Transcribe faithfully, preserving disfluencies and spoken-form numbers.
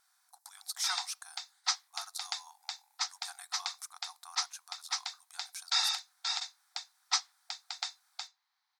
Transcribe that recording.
kupując książkę bardzo lubianego na przykład autora, czy bardzo lubiany przez nas